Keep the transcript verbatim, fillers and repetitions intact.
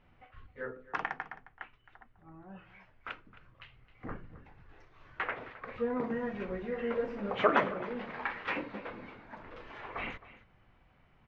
Here. All right. General Manager, would you lead us in the... Certainly.